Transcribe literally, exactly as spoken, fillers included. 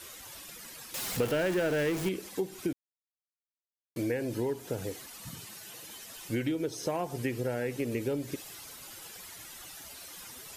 बताया जा रहा है कि उक्त मेन रोड का है। वीडियो में साफ दिख रहा है कि निगम की